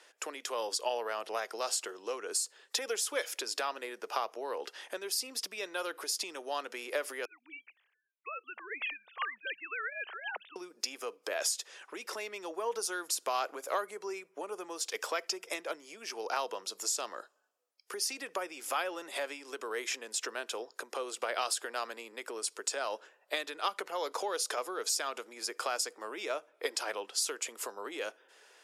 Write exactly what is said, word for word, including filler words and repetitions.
twenty twelve's all-around lackluster Lotus, Taylor Swift has dominated the pop world, and there seems to be another Christina wannabe every other week. Absolute diva best, reclaiming a well-deserved spot with arguably one of the most eclectic and unusual albums of the summer. Preceded by the violin-heavy Liberation instrumental, composed by Oscar nominee Nicholas Britell, and an a cappella chorus cover of Sound of Music classic Maria, entitled Searching for Maria,